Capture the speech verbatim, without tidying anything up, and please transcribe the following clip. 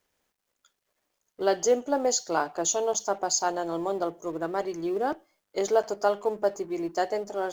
L'exemple més clar que això no està passant en el món del programari lliure és la total compatibilitat entre les